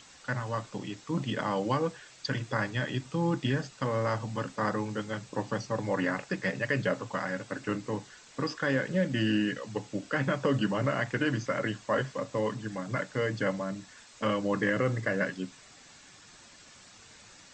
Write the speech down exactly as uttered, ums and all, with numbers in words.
Karena waktu itu di awal ceritanya itu dia setelah bertarung dengan Profesor Moriarty kayaknya kan jatuh ke air terjun tuh. Terus kayaknya dibekukan atau gimana akhirnya bisa revive atau gimana ke zaman eh, modern kayak gitu.